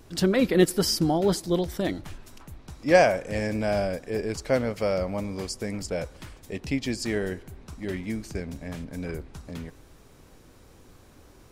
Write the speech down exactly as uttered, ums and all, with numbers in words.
to make, and it's the smallest little thing. Yeah, and uh, it, it's kind of uh, one of those things that it teaches your your youth and and and, the, and your